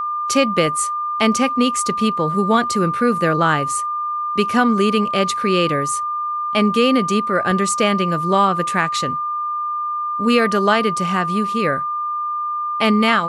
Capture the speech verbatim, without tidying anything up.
tidbits, and techniques to people who want to improve their lives, become leading-edge creators, and gain a deeper understanding of law of attraction. We are delighted to have you here. And now,